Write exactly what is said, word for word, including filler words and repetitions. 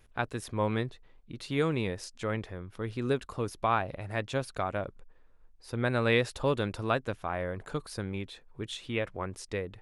At this moment Eteoneus joined him, for he lived close by and had just got up. So Menelaus told him to light the fire and cook some meat, which he at once did.